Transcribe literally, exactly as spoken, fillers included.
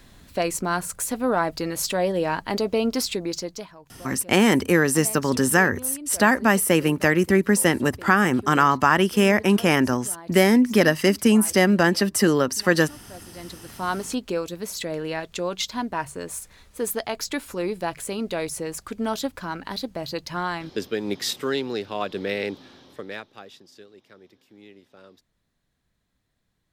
Face masks have arrived in Australia and are being distributed to health workers. And irresistible desserts. Start by saving thirty-three percent with Prime on all body care and candles. Then get a fifteen-stem bunch of tulips for just... President of the Pharmacy Guild of Australia, George Tambassis, says the extra flu vaccine doses could not have come at a better time. There's been an extremely high demand from our patients, certainly coming to community farms.